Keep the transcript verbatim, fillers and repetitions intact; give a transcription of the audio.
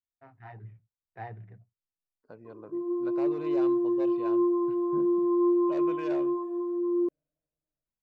آه، تعادل. تعادل كده. طب يلا بينا، لا تعادل ايه يا عم، متهزرش يا عم. تعادل ايه يا عم.